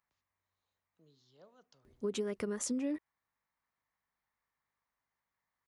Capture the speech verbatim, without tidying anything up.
Would you like a messenger?